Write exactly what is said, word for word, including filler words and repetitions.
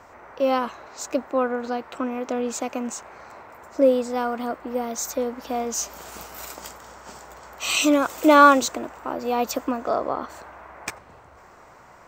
yeah, skip forward like twenty or thirty seconds. Please, that would help you guys too, because, you know, now I'm just gonna pause. Yeah, I took my glove off.